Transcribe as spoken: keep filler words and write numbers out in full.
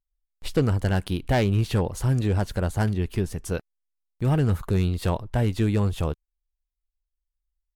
使徒の働きだいに章さんじゅうはちからさんじゅうきゅう節、ヨハネの福音書だいじゅうよん章。